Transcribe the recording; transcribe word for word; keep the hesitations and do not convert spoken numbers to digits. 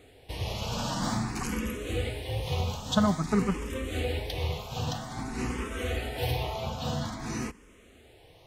चलो ऊपर चल ऊपर।